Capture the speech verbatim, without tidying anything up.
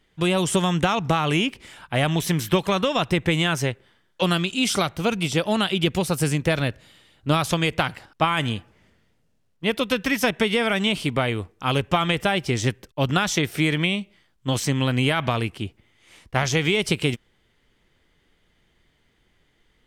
Bo ja už som vám dal balík a ja musím zdokladovať tie peniaze. Ona mi išla tvrdiť, že ona ide poslať cez internet. No a som je tak, páni, mne to tie tridsaťpäť eur nechybajú, ale pamätajte, že od našej firmy nosím len ja balíky. Takže viete, keď